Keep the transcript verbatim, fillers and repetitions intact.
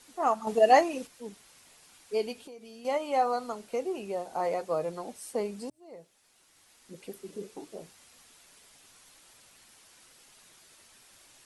Não, mas era isso. Ele queria e ela não queria. Aí agora eu não sei dizer o que foi que foi.